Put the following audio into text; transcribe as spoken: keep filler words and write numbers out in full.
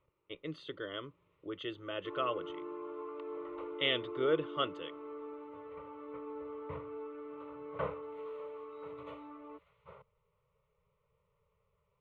Instagram, which is Magicology. And good hunting.